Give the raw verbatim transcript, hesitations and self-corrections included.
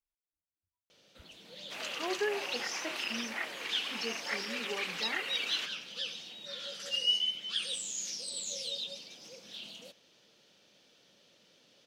How do you expect me to get any work done?